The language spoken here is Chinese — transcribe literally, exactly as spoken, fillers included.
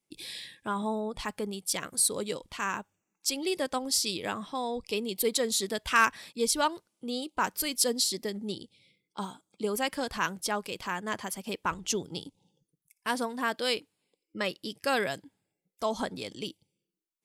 然后他跟你讲所有他经历的东西，然后给你最真实的他，也希望你把最真实的你呃，留在课堂交给他，那他才可以帮助你。阿松他对每一个人都很严厉，